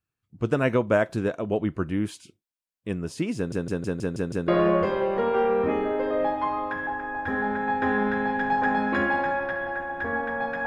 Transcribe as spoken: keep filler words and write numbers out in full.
But then I go back to the, what we produced in the season. And, and, and, and, and, and.